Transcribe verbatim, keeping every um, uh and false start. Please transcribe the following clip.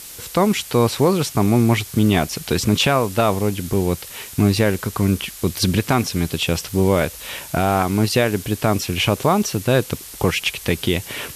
в том, что с возрастом он может меняться. То есть сначала, да, вроде бы вот мы взяли какого-нибудь, вот с британцами это часто бывает, мы взяли британца или шотландца, да, это кошечки такие,